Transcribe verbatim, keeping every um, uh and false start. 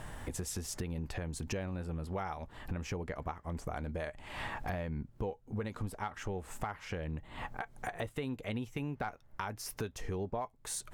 It's assisting in terms of journalism as well, and I'm sure we'll get back onto that in a bit. Um, but when it comes to actual fashion, I, I think anything that adds to the toolbox